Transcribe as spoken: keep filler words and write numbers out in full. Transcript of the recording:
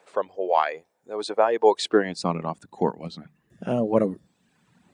from Hawaii. That was a valuable experience on and off the court, wasn't it? Uh, what a